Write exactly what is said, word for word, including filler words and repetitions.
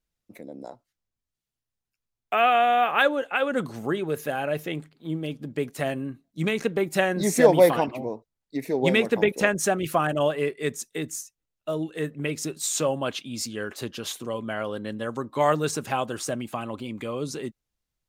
for them, though. Uh, I would I would agree with that. I think you make the Big Ten. You make the Big Ten. You feel way comfortable. You feel way you make the Big Ten semifinal. It, it's it's a, it makes it so much easier to just throw Maryland in there, regardless of how their semifinal game goes. It